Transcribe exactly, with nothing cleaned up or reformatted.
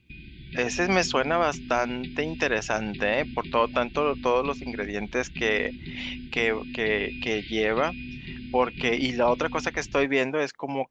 Ese me suena bastante interesante, ¿eh? Por todo tanto, todos los ingredientes que, que, que, que lleva. Porque, y la otra cosa que estoy viendo es como